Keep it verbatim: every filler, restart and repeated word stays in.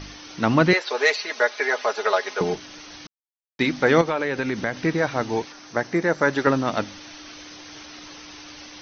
ನಮ್ಮದೇ ಸ್ವದೇಶಿ ಬ್ಯಾಕ್ಟೀರಿಯಾ ಫಾಜುಗಳಾಗಿದ್ದವು. ಈ ಪ್ರಯೋಗಾಲಯದಲ್ಲಿ ಬ್ಯಾಕ್ಟೀರಿಯಾ ಹಾಗೂ ಬ್ಯಾಕ್ಟೀರಿಯಾ ಫಾಜುಗಳನ್ನು